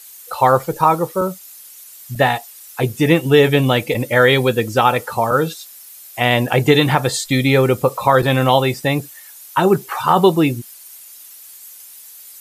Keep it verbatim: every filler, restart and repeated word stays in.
car photographer that I didn't live in like an area with exotic cars and I didn't have a studio to put cars in and all these things, I would probably